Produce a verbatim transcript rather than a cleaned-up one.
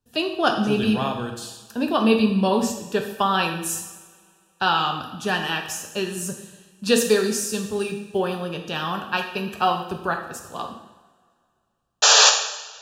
I think what Julia maybe Roberts. I think what maybe most defines um, Gen X is just very simply boiling it down. I think of The Breakfast Club.